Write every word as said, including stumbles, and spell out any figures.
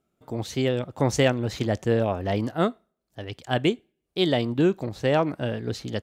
concerne l'oscillateur line un avec A B et line deux concerne euh, l'oscillateur